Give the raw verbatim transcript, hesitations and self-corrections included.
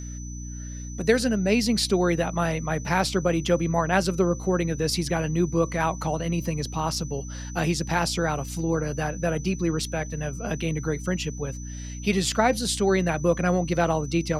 But there's an amazing story that my my pastor buddy, Joby Martin, as of the recording of this, he's got a new book out called Anything is Possible. Uh, he's a pastor out of Florida that, that I deeply respect and have uh, gained a great friendship with. He describes a story in that book, and I won't give out all the details